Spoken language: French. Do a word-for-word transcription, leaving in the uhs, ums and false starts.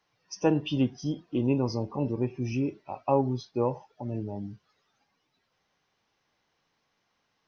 Stan Pilecki est né dans un camp de réfugiés à Augustdorf en Allemagne.